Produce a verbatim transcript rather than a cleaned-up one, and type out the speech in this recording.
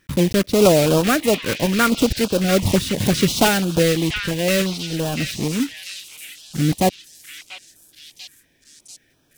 חולצות שלו. לעומת זאת, אמנם צ'ופצ'יק מאוד חששן בלהתקרב לאנשים. מצד